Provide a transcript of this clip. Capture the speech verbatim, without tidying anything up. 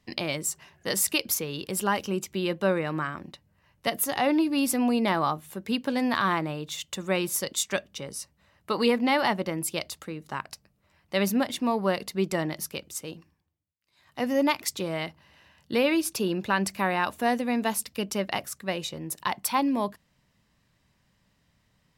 is that Skipsea is likely to be a burial mound. That's the only reason we know of for people in the Iron Age to raise such structures, but we have no evidence yet to prove that. There is much more work to be done at Skipsea. Over the next year, Leary's team plan to carry out further investigative excavations at ten more